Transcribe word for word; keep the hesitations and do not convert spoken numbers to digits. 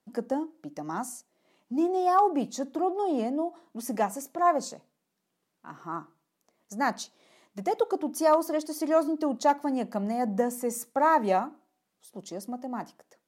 Ката, питам аз. Не, не я обича, трудно ѝ е, но до сега се справяше. Аха. Значи, детето като цяло среща сериозните очаквания към нея да се справя, в случая с математиката.